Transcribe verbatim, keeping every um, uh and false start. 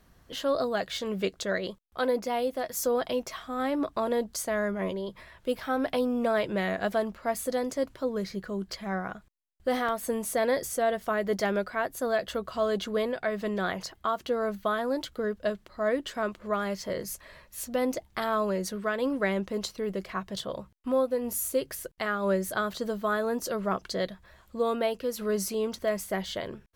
election victory on a day that saw a time-honoured ceremony become a nightmare of unprecedented political terror. The House and Senate certified the Democrats' Electoral College win overnight after a violent group of pro-Trump rioters spent hours running rampant through the Capitol. More than six hours after the violence erupted, lawmakers resumed their session,